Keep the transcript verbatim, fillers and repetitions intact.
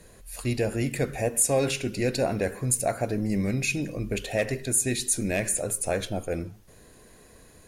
Friederike Petzold studierte an der Kunstakademie München und betätigte sich zunächst als Zeichnerin.